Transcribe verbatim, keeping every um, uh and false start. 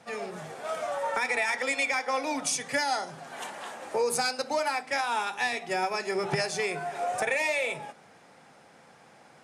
Anche la clinica Colucci, usando buona ca, eh, voglio per piacere. Tre.